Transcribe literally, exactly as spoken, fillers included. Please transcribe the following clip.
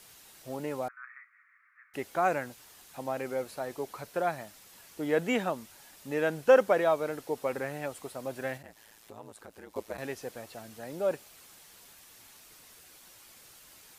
होने वाला है, के कारण हमारे व्यवसाय को खतरा है। तो यदि हम निरंतर पर्यावरण को पढ़ रहे हैं, उसको समझ रहे हैं, तो हम उस खतरे को पहले से पहचान जाएंगे और